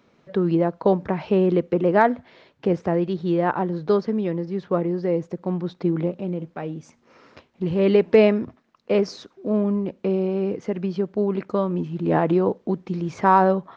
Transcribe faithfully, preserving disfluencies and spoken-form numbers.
Tu Vida compra G L P Legal, que está dirigida a los doce millones de usuarios de este combustible en el país. El G L P es un eh, servicio público domiciliario utilizado